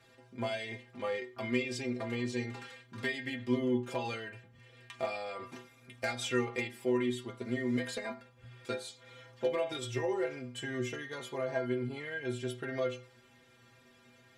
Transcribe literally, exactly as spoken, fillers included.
my my amazing, amazing baby blue colored um, Astro eight forties with the new mix amp. Let's open up this drawer, and to show you guys what I have in here is just pretty much